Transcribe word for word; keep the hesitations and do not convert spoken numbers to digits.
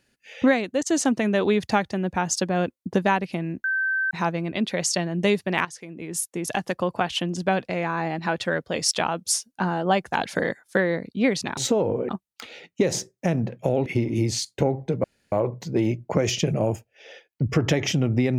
Right. This is something that we've talked in the past about the Vatican having an interest in, and they've been asking these these ethical questions about A I and how to replace jobs uh, like that for, for years now. So, oh. yes, and all he, he's talked about the question of the protection of the